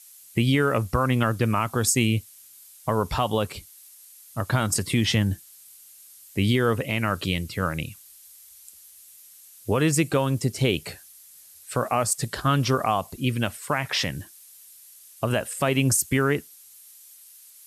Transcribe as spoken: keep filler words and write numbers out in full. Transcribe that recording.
the year of burning our democracy, our republic, our constitution, the year of anarchy and tyranny. What is it going to take for us to conjure up even a fraction of that fighting spirit